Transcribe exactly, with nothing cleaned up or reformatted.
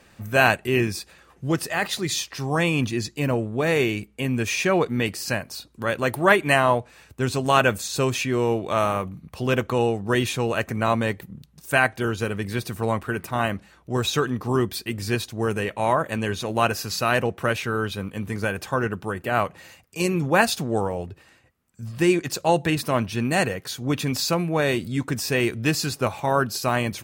that is what's actually strange is in a way in the show it makes sense, right? Like right now there's a lot of socio uh, political, racial, economic factors that have existed for a long period of time where certain groups exist where they are, and there's a lot of societal pressures and, and things that it's harder to break out. In Westworld, they it's all based on genetics, which in some way you could say this is the hard science